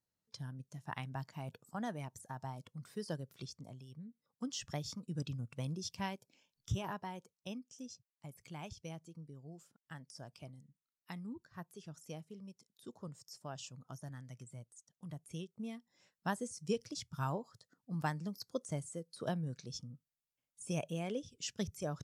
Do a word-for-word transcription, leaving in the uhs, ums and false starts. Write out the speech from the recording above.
mit der Vereinbarkeit von Erwerbsarbeit und Fürsorgepflichten erleben und sprechen über die Notwendigkeit, Care-Arbeit endlich als gleichwertigen Beruf anzuerkennen. Anouk hat sich auch sehr viel mit Zukunftsforschung auseinandergesetzt und erzählt mir, was es wirklich braucht, um Wandlungsprozesse zu ermöglichen. Sehr ehrlich spricht sie auch